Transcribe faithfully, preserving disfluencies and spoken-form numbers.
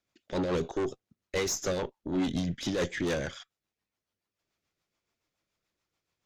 pendant le court instant où il plie la cuillère.